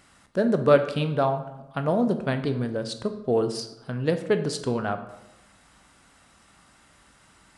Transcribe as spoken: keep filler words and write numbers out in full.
Then the bird came down, and all the twenty millers took poles and lifted the stone up.